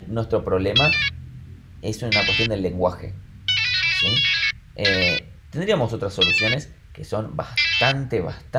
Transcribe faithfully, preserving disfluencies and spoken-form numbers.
nuestro problema es una cuestión del lenguaje, ¿sí? Eh, tendríamos otras soluciones que son bastante, bastante